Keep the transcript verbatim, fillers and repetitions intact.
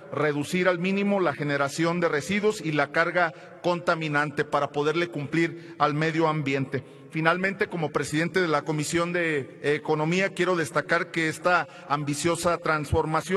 reducir al mínimo la generación de residuos y la carga contaminante para poderle cumplir al medio ambiente. Finalmente, como presidente de la Comisión de Economía, quiero destacar que esta ambiciosa transformación